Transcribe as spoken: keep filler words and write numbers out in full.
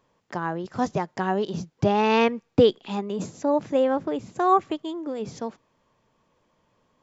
curry cause their curry is damn thick and it's so flavourful it's so freaking good it's so